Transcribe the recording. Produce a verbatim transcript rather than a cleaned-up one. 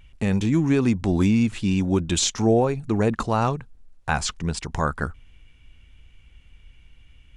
"And do you really believe he would destroy the Red Cloud?" asked Mister Parker.